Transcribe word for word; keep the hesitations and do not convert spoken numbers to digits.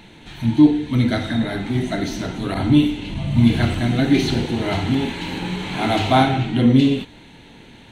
untuk meningkatkan lagi tali silaturahmi, meningkatkan lagi silaturahmi, harapan demi